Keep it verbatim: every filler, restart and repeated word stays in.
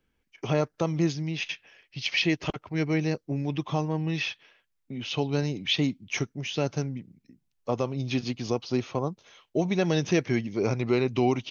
Hayattan bezmiş, hiçbir şeye takmıyor, böyle umudu kalmamış. Sol yani şey çökmüş zaten, bir adam incecik, zapzayıf falan. O bile manita yapıyor gibi. Hani böyle doğru